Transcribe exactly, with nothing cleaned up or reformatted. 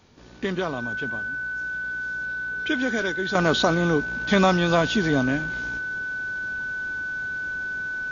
တင်ပြလာမှာဖြစ်ပါတယ်ဖြစ်ဖြစ်ခဲ့တဲ့ကိစ္စနဲ့ဆက်လင်းလို့ထင်သာမြင်သာရှိစေရမယ်